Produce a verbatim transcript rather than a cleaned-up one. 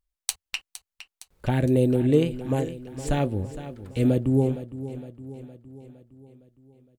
Kar neno le ma Tsavo ema duong'.